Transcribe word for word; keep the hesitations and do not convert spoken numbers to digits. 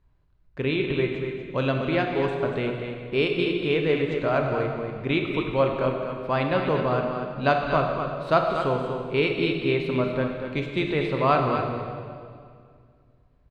Crete ਵਿੱਚ Olympiacos ਅਤੇ ਏ ਈ ਕੇ ਦੇ ਵਿਚਕਾਰ ਹੋਏ ਗ੍ਰੀਕ ਫੁੱਟਬਾਲ ਕੱਪ ਫਾਈਨਲ ਤੋਂ ਬਾਅਦ ਲਗਭਗ ਸੱਤ ਸੌ ਏ ਈ ਕੇ ਸਮਰਥਕ ਕਿਸ਼ਤੀ ਤੇ ਸਵਾਰ ਹੋਏ।